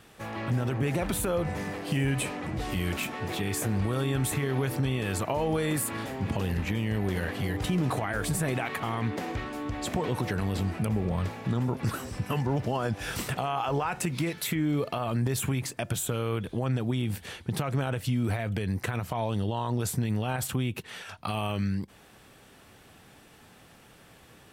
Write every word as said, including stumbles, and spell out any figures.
Another big episode. Huge, huge. Jason Williams here with me as always. I'm Paul Dehner Junior We are here. Team Inquirer, Cincinnati dot com. Support local journalism. Number one. Number number one. Uh, a lot to get to on um, this week's episode. One that we've been talking about if you have been kind of following along, listening last week. Um,